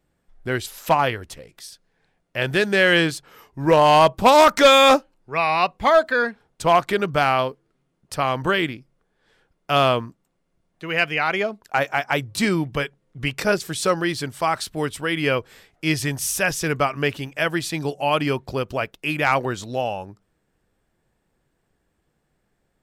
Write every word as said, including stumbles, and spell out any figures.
There's fire takes. And then there is Rob Parker. Rob Parker. Talking about Tom Brady. Um, do we have the audio? I, I, I do, but because for some reason Fox Sports Radio is incessant about making every single audio clip like eight hours long.